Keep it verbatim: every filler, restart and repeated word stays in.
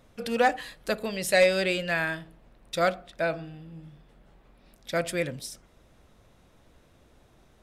Cultura está começando aí na George, um, George Williams.